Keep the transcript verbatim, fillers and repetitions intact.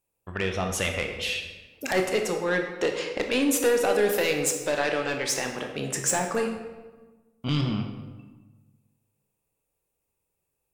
Everybody was on the same page. I, it's a word that, it means there's other things, but I don't understand what it means exactly. Mm-hmm.